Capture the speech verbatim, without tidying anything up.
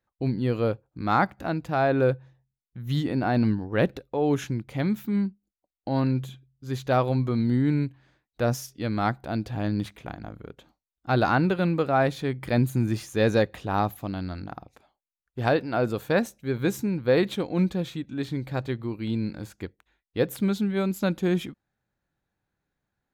um ihre Marktanteile wie in einem Red Ocean kämpfen und sich darum bemühen, dass ihr Marktanteil nicht kleiner wird. Alle anderen Bereiche grenzen sich sehr, sehr klar voneinander ab. Wir halten also fest, wir wissen, welche unterschiedlichen Kategorien es gibt. Jetzt müssen wir uns natürlich